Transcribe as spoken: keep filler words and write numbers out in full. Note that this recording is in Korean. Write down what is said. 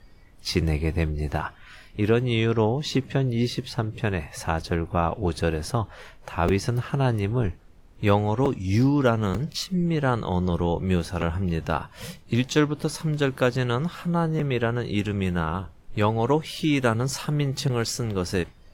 지내게 됩니다. 이런 이유로 시편 이십삼 편의 사 절과 오 절에서 다윗은 하나님을 영어로 you라는 친밀한 언어로 묘사를 합니다. 일 절부터 삼 절까지는 하나님이라는 이름이나 영어로 he라는 삼인칭을 쓴 것에